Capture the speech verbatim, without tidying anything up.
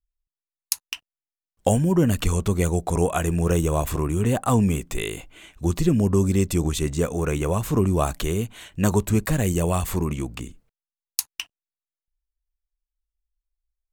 O mũndũ ena kĩhoto gĩa gũkorwo arĩ mũraiya wa bũrũri ũrĩa aumĩte. Gũtirĩ mũndũ ũgirĩtio gũcenjia ũraiya wa bũrũri wake na gũtuĩka raiya wa bũrũri ũngĩ.